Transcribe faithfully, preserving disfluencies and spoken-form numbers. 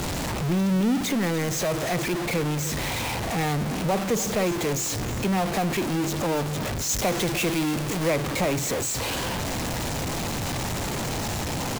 We need to know as South Africans um, what the status in our country is of statutory rape cases.